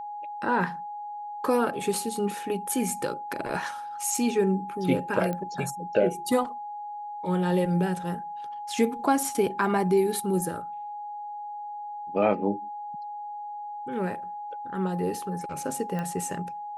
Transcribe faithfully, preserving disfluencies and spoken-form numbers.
Ah, quand je suis une flûtiste, donc euh, si je ne pouvais pas Tic-tac, répondre à cette tic-tac. question, on allait me battre, hein. Je crois que c'est Amadeus Mozart. Bravo. Ouais, Amadeus Mozart. Ça, c'était assez simple.